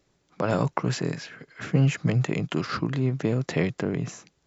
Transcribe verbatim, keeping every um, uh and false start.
But at all cruises, fringe minted into truly veiled territories.